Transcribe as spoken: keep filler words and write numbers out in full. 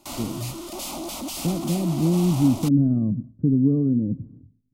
That, that brings you somehow to the wilderness.